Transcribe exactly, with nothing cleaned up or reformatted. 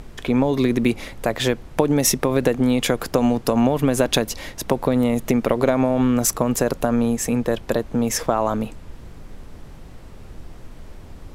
modlitby, takže poďme si povedať niečo k tomuto. Môžeme začať spokojne tým programom, s koncertami, s interpretmi, s chválami.